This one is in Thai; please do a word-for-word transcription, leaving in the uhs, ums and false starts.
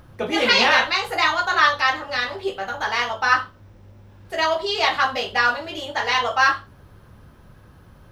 กับพี่อย่างเงี้ยแม่งแสดงว่าตารางการทำงานมันผิดมาตั้งแต่แรกแล้วปะแสดงว่าพี่อะทำเบรกดาวน์ไม่ไม่ดีตั้งแต่แรกแล้วปะ